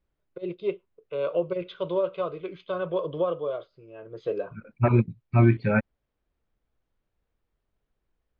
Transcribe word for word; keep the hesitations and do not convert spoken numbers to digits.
Belki e, o Belçika duvar kağıdıyla üç tane bo- duvar boyarsın yani mesela. Tabii, tabii ki.